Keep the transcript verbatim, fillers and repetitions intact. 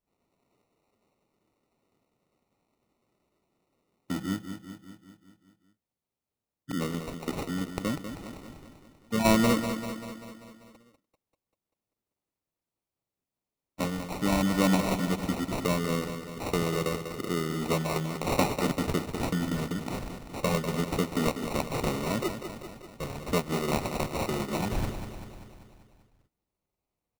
Hı hı. Evet, kesinlikle. Yani evet, yani ben aslında fiziklerle şey olarak e, zamanı şahsen bir şey düşünmüyorum. Sadece sesi yapacağım şeyler. Tabii öyle şeyler.